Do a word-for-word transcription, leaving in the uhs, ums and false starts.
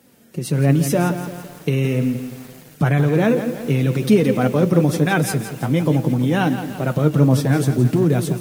que se organiza eh, para lograr eh, lo que quiere, para poder promocionarse, también como comunidad, para poder promocionar su cultura, su